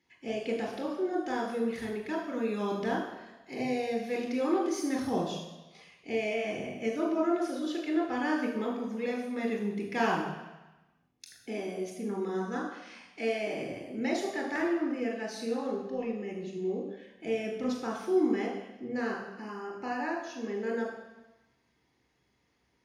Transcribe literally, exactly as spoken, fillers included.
ε, και ταυτόχρονα τα βιομηχανικά προϊόντα ε, βελτιώνονται συνεχώς. Ε, εδώ μπορώ να σας δώσω και ένα παράδειγμα που δουλεύουμε ερευνητικά ε, στην ομάδα. Ε, μέσω κατάλληλων διεργασιών πολυμερισμού ε, προσπαθούμε να α, παράξουμε, να, να